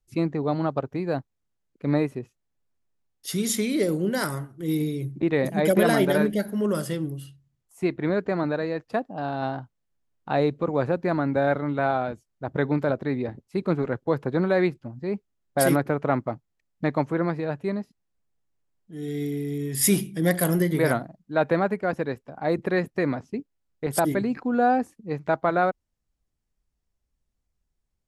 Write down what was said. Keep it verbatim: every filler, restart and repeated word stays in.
Siente, jugamos una partida. ¿Qué me dices? Sí, sí, de una. Eh, Mire, ahí te explícame voy a la mandar al... dinámica, cómo lo hacemos. Sí, primero te voy a mandar ahí al chat, a- ahí por WhatsApp te voy a mandar las, las preguntas de la trivia, sí, con sus respuestas. Yo no la he visto, ¿sí? Para no Sí, estar trampa. ¿Me confirmas si ya las tienes? eh, sí, ahí me acabaron de llegar. Mira, la temática va a ser esta. Hay tres temas, ¿sí? Está Sí, películas, está palabras